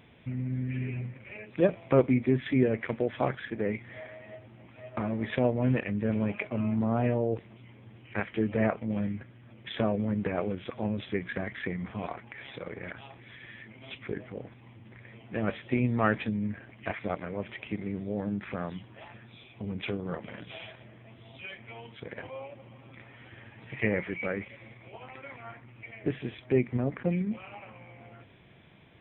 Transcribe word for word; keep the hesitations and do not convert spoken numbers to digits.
Mm, yep, but we did see a couple fox today. Uh, we saw one, and then like a mile after that one, we saw one that was almost the exact same hawk. So yeah, it's pretty cool. Now it's Dean Martin, F dot my love to keep me warm from A Winter Romance. So yeah. Okay, everybody. This is Big Malcolm.